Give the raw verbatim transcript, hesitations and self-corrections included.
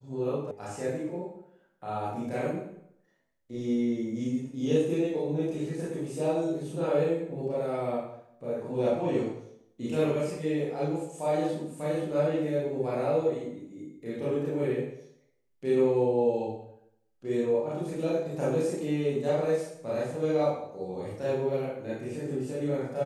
jugador asiático, a Titán, y, y, y él tiene como una inteligencia artificial en su nave como para, para- como de apoyo. Y claro, parece que algo falla, en su, falla en su nave y queda como parado y, y- y eventualmente muere. Pero, pero Arthur C. Clarke establece que ya para, es- para esa nueva o esta época la inteligencia artificial iban a estar